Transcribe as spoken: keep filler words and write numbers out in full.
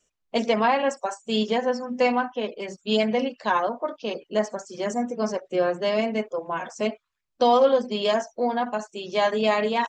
El tema de las pastillas es un tema que es bien delicado porque las pastillas anticonceptivas deben de tomarse todos los días, una pastilla diaria